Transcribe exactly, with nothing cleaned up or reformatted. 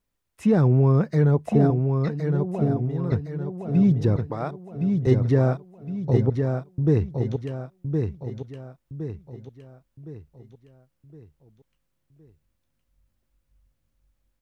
tí àwọn ẹranko àwọn ẹranko mìíràn bí ìjàpá bí ẹja ọ̀bọ bẹ́ẹ̀ bẹ́ẹ̀ bẹ́ẹ̀ bẹ́ẹ̀ bẹ́ẹ̀.